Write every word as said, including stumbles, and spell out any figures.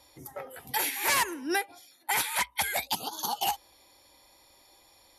Ahem.